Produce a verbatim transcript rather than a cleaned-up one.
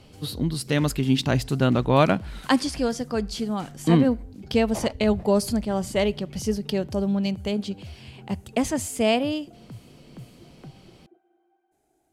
um dos temas que a gente tá estudando agora. Antes que você continue, sabe hum. o que você, eu gosto naquela série, que eu preciso que todo mundo entenda? Essa série